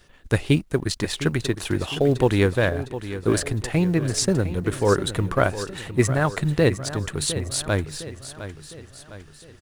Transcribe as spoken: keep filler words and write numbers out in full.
the heat that was distributed through the whole body of air that was contained in the cylinder before it was compressed is now condensed into a small space.